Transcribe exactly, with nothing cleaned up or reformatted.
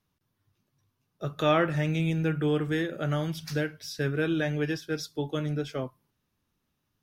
A card hanging in the doorway announced that several languages were spoken in the shop.